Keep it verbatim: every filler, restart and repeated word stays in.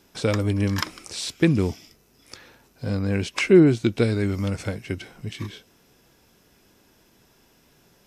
this aluminium spindle, and they're as true as the day they were manufactured, which is